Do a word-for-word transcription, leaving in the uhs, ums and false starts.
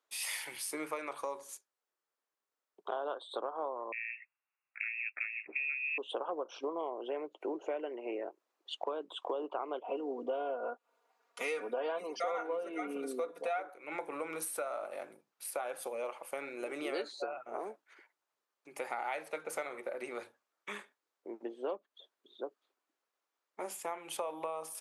مش سيمي فاينال خالص. آه لا الصراحة، والصراحة برشلونة زي ما انت تقول فعلا هي سكواد سكواد اتعمل حلو، وده هي وده يعني ان شاء الله كمان في السكواد بتاعك ان هم كلهم لسه يعني لسه عيال صغيره حرفيا. لامين يامال لسه اه انت عارف ثالثه ثانوي تقريبا. بالظبط بالظبط. بس يا عم ان شاء الله